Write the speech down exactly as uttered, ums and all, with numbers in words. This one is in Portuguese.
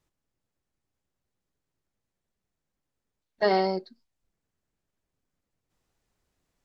Certo.